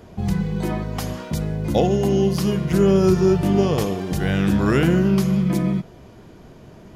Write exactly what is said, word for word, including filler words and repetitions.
All's the joy that love can bring.